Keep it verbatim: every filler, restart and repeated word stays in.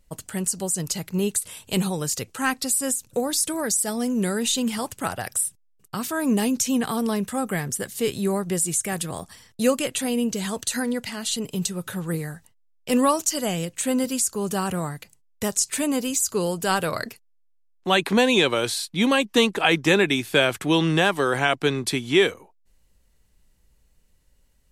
principles and techniques in holistic practices or stores selling nourishing health products. Offering nineteen online programs that fit your busy schedule, you'll get training to help turn your passion into a career. Enroll today at trinity school dot org. That's trinity school dot org. Like many of us, you might think identity theft will never happen to you.